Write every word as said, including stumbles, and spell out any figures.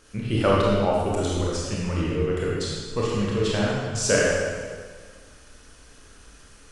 He held him off with his wet and muddy overcoat, pushed him into a chair, and said,